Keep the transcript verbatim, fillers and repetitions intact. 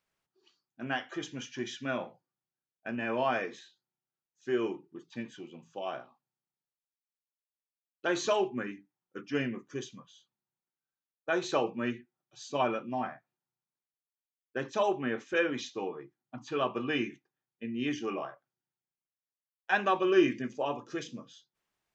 and that Christmas tree smell, and their eyes filled with tinsels and fire. They sold me a dream of Christmas. They sold me a silent night. They told me a fairy story until I believed in the Israelite. And I believed in Father Christmas.